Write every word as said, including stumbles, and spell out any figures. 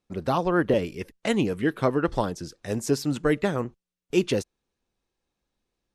At a dollar a day, if any of your covered appliances and systems break down, H S